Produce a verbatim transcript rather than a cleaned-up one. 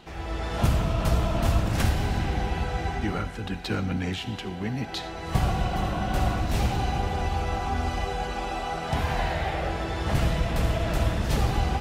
You have the determination to win it.